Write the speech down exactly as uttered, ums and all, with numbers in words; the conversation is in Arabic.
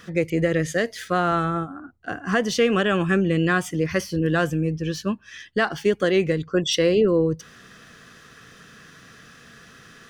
حقتي درست، فهذا شيء مرة مهم للناس اللي يحسوا إنه لازم يدرسوا. لا، في طريقة لكل شيء و